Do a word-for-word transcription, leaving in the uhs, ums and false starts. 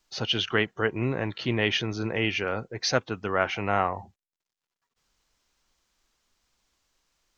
such as Great Britain and key nations in Asia, accepted the rationale.